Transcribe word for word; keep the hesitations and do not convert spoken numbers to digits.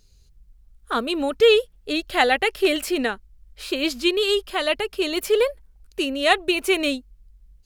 আমি মোটেই এই খেলাটা খেলছি না। শেষ যিনি এই খেলাটা খেলেছিলেন তিনি আর বেঁচে নেই।